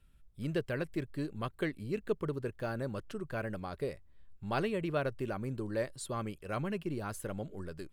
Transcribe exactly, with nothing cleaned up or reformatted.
இந்த தளத்திற்கு மக்கள் ஈர்க்கப்படுவதற்கான மற்றொரு காரணமாக மலை அடிவாரத்தில் அமைந்துள்ள சுவாமி ரமணகிரி ஆசிரமம் உள்ளது.